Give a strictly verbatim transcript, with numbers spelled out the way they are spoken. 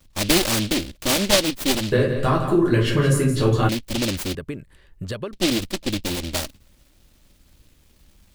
அதே ஆண்டு காந்தாவைச் சேர்ந்த தாக்கூர் லட்சுமண சிங் சௌஹானை திருமணம் செய்த பின் ஜபல்பூருக்கு குடிபெயர்ந்தார்.